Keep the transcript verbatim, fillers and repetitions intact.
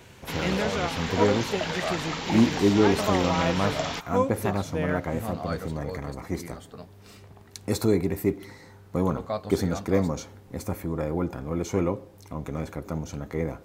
y ello le está llevando además a empezar a asomar la cabeza por encima del canal bajista. ¿Esto qué quiere decir? Pues bueno, que si nos creemos esta figura de vuelta en doble suelo, aunque no descartamos en la caída